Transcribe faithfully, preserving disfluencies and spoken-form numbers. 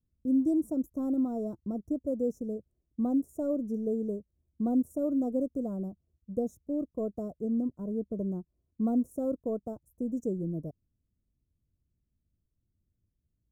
Indian സംസ്ഥാനമായ മധ്യപ്രദേശിലെ മന്ദ്സൗർ ജില്ലയിലെ മന്ദ്സൗർ നഗരത്തിലാണ് ദഷ്പൂർ കോട്ട എന്നും അറിയപ്പെടുന്ന മന്ദ്സൗർ കോട്ട സ്ഥിതി ചെയ്യുന്നത്.